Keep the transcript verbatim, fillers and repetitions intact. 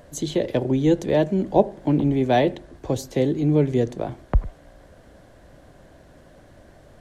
sicher eruiert werden, ob und inwieweit Postel involviert war.